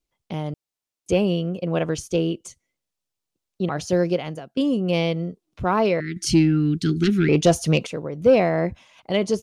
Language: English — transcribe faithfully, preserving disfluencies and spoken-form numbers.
and staying in whatever state, you know, our surrogate ends up being in prior to delivery, just to make sure we're there. And it just